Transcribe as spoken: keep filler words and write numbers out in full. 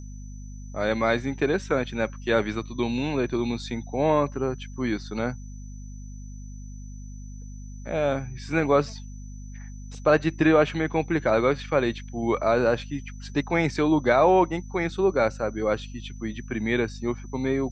Aí é mais interessante, né? Porque avisa todo mundo, aí todo mundo se encontra, tipo isso, né? É, esses negócios. Essa parada de trilha eu acho meio complicado. Agora que eu te falei, tipo, a- acho que tipo, você tem que conhecer o lugar ou alguém que conheça o lugar, sabe? Eu acho que, tipo, ir de primeira assim, eu fico meio